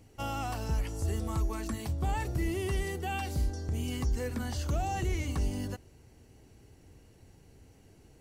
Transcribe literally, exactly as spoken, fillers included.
Sem mágoas nem partidas, minha eterna escolha.